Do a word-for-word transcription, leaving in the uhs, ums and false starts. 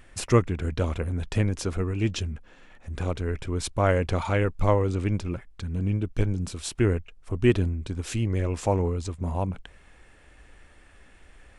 instructed her daughter in the tenets of her religion, and taught her to aspire to higher powers of intellect and an independence of spirit forbidden to the female followers of Muhammad.